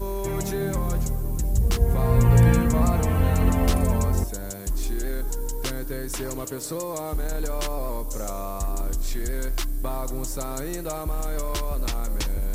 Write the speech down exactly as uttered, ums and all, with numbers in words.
de ódio, falando que barulho não sente. Tentei ser uma pessoa melhor pra ti, bagunça ainda maior na mente.